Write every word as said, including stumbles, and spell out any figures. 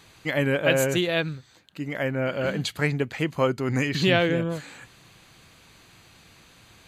eine, als äh, D M. Gegen eine äh, entsprechende PayPal-Donation. Ja, genau.